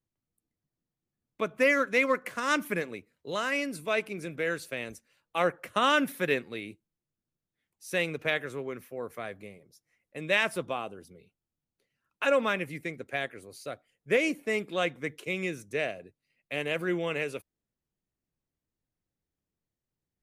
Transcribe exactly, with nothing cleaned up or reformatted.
But they're they were confidently, Lions, Vikings, and Bears fans are confidently saying the Packers will win four or five games. And that's what bothers me. I don't mind if you think the Packers will suck. They think like the king is dead and everyone has a